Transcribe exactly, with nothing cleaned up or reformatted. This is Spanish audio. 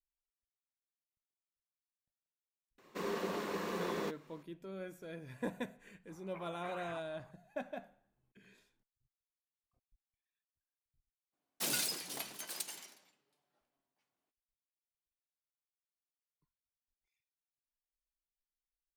Sí, poquito es, es, es una palabra.